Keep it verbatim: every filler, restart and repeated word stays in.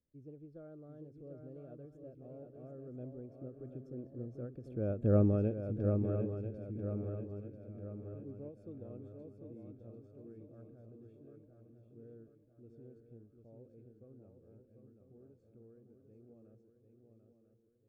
These interviews are online, as well as many others that all are remembering Smoke Richardson and his orchestra. They're online. Uh, they're online. Uh, they're online. Uh, they're online. We've also launched the Tell a Story Archive Initiative, where listeners can call a phone number and record a story that they want us